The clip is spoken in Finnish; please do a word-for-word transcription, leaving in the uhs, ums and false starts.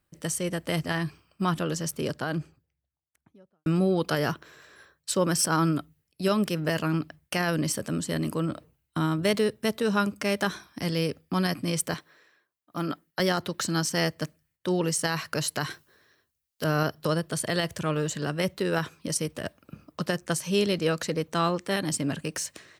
että siitä tehdään mahdollisesti jotain, jotain muuta. Ja Suomessa on jonkin verran käynnissä tämmöisiä niin kuin vety, vetyhankkeita, eli monet niistä on ajatuksena se, että tuulisähköstä tuotettaisiin elektrolyysillä vetyä ja sitten otettaisiin hiilidioksidi talteen esimerkiksi